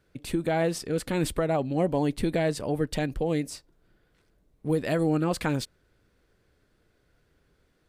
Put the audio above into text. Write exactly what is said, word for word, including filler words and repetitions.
two guys. It was kind of spread out more, but only two guys over ten points with everyone else kind of